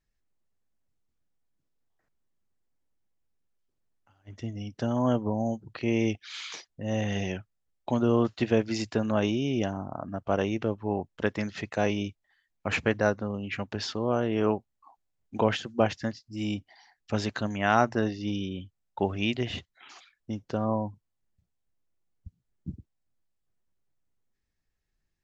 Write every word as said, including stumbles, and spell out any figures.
Entendi. Então é bom porque é, quando eu estiver visitando aí a- na Paraíba, eu vou pretendo ficar aí hospedado em João Pessoa. Eu gosto bastante de fazer caminhadas e corridas. Então,